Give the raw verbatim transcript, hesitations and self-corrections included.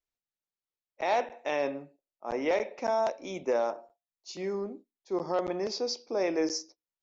Add an Ayaka Ida tune to Hermanus's playlist.